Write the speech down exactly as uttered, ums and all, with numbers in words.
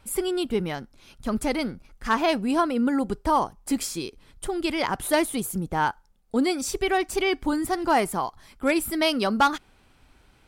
승인이 되면 경찰은 가해 위험 인물로부터 즉시 총기를 압수할 수 있습니다. 오는 십일월 칠일 본선거에서 그레이스 맥 연방